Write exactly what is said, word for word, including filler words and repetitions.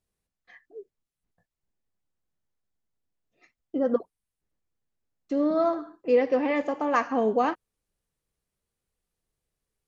Bây giờ đúng chưa? Ý là kiểu hay là do tao lạc hầu quá.